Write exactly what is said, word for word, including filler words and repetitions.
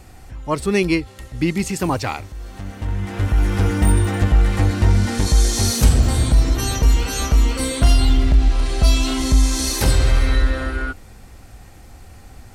और सुनेंगे बीबीसी समाचार।